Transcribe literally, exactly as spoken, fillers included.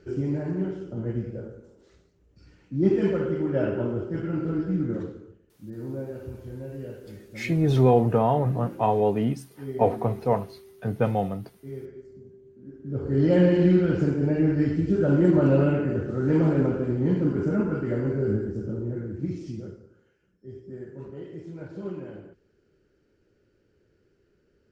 cien años amerita. Y este en particular, cuando esté pronto el libro de una de las funcionarias... She is low down on our list of concerns at the moment. Los que lean el libro del centenario del edificio también van a ver que los problemas de mantenimiento empezaron prácticamente desde que se terminó el edificio, este, porque es una zona